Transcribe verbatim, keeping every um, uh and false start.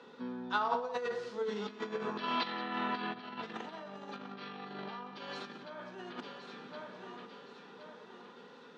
I'll wait for you in heaven. All this perfect, this perfect.